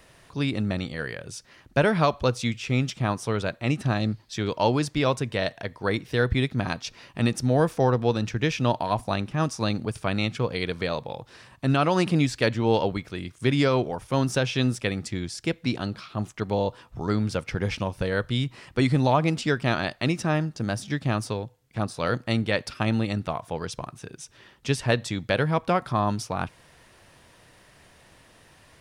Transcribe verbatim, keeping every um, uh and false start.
in many areas. BetterHelp lets you change counselors at any time, so you'll always be able to get a great therapeutic match, and it's more affordable than traditional offline counseling with financial aid available. And not only can you schedule a weekly video or phone sessions, getting to skip the uncomfortable rooms of traditional therapy, but you can log into your account at any time to message your counsel counselor and get timely and thoughtful responses. Just head to betterhelp.com slash